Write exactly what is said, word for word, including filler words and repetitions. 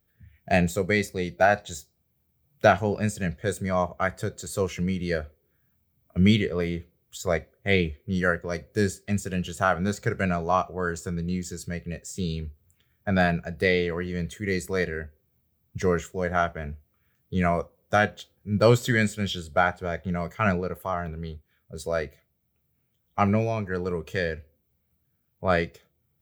And so basically that just, that whole incident pissed me off. I took to social media immediately, just like, hey, New York, like this incident just happened. This could have been a lot worse than the news is making it seem. And then a day or even two days later, George Floyd happened. You know, that those two incidents just back to back, you know, it kind of lit a fire into me. I was like, I'm no longer a little kid. Like,